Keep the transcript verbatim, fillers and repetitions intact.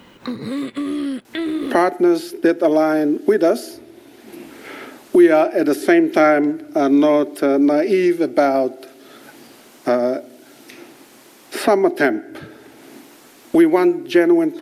partners that align with us. We are at the same time uh, not uh, naive about uh, some attempt. We want genuine